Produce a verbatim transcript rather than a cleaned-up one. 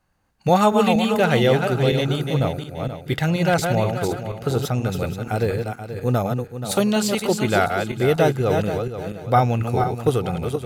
महाबलीनि गाहायाव गोग्लैनायनि उनाव बिथांनि राजमहलखौ फोजोबस्रांदोंमोन आरो उनाव सन्यासि कपिलआ बे दागोआवनो बामनखौ फज'दोंमोन।